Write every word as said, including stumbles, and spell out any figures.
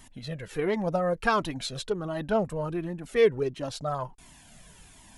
He's interfering with our accounting system, and I don't want it interfered with just now.